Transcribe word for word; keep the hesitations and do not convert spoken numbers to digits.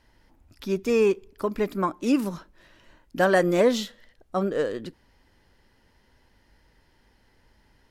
qui était complètement ivre dans la neige. En, euh,